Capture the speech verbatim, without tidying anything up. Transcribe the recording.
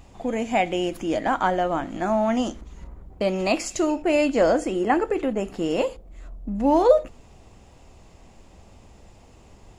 කුරේ හැඩේ තියලා අලවන්න ඕනි. Then next two pages ඊළඟ පිටු දෙකේ wool